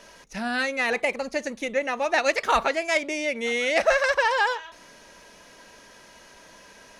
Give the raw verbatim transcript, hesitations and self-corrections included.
ใช่ไงแล้วแกก็ต้องช่วยฉันคิดด้วยนะว่าแบบเออจะขอเขายังไงดีอย่างนี้